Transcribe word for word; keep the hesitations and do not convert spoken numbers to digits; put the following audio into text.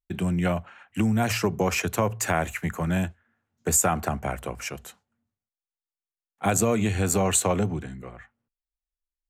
دنیا لونش رو با شتاب ترک میکنه به سمتم پرتاب شد. عزای هزار ساله بود انگار.